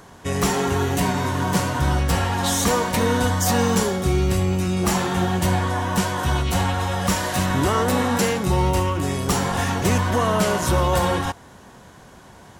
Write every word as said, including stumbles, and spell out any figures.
So good to me. Monday morning, it was all